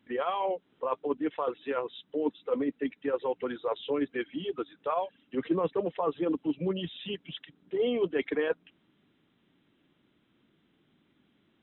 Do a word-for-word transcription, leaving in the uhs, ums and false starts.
vial, para poder fazer as pontes também tem que ter as autorizações devidas e tal. E o que nós estamos fazendo para os municípios que têm o decreto,